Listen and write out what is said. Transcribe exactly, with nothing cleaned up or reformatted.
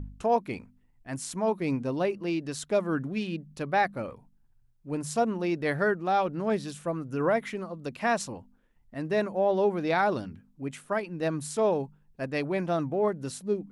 talking, and smoking the lately discovered weed tobacco, when suddenly they heard loud noises from the direction of the castle, and then all over the island, which frightened them so that they went on board the sloop